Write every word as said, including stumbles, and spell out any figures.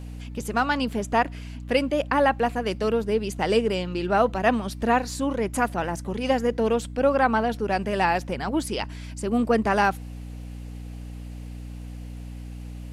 que se va a manifestar frente a la Plaza de Toros de Vistalegre en Bilbao para mostrar su rechazo a las corridas de toros programadas durante la Aste Nagusia. Según cuenta la